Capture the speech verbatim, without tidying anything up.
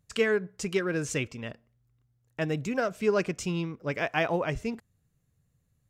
scared to get rid of the safety net. And they do not feel like a team. Like I, I, I think